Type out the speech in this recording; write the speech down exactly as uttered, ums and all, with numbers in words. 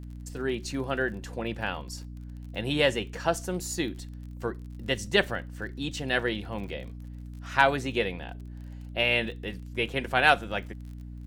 three, two hundred twenty pounds, and he has a custom suit for that's different for each and every home game. How is he getting that? And they came to find out that like the,